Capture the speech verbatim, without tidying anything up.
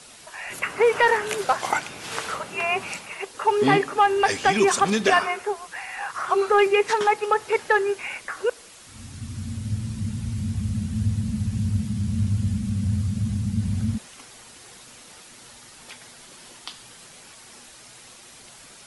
달달함과 거기에 새콤달콤한 응? 맛까지 합치하면서 아무도 예상하지 못했더니 그...